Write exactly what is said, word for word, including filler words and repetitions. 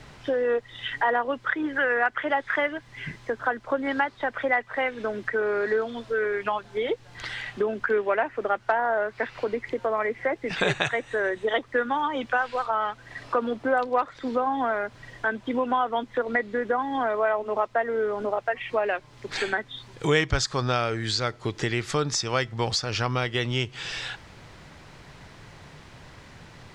euh, à la reprise euh, après la trêve. Ce sera le premier match après la trêve, donc euh, le onze janvier. Donc euh, voilà, il ne faudra pas euh, faire trop d'excès pendant les fêtes et puis être prête euh, directement et pas avoir un, comme on peut avoir souvent euh, un petit moment avant de se remettre dedans. Euh, voilà, on n'aura pas le, on n'aura pas le choix là pour ce match. Oui, parce qu'on a eu Zach au téléphone. C'est vrai que bon, Saint-Germain a gagné